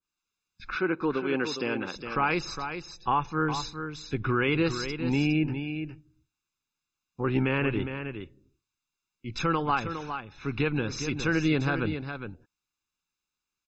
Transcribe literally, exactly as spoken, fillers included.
It's critical that we understand that. Christ offers the greatest need for humanity. Eternal life, forgiveness, eternity in heaven.